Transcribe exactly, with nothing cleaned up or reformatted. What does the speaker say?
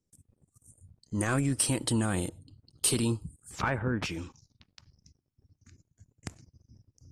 Now you can't deny it, Kitty, I heard you.